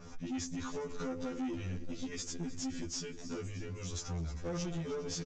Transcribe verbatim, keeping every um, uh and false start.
Есть нехватка доверия, есть дефицит доверия между странами. Также генеральный